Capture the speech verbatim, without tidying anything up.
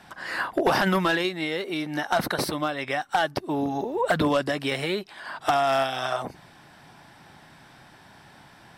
waxaan u maleynayay in afka Soomaaliga aad u aad u wadaag yahay